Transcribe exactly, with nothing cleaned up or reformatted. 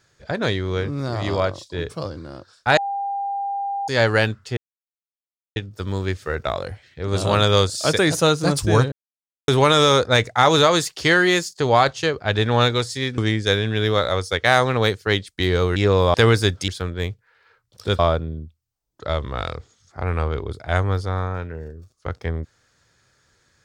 I know you would. No, if you watched it. Probably not. I I rented the movie for a dollar. It was uh, one of those. I thought you saw it. That's worth. It was one of the like. I was always curious to watch it. I didn't want to go see movies. I didn't really want. I was like, ah, I'm gonna wait for H B O. Or there was a deep something on. Um, uh, I don't know if it was Amazon or fucking.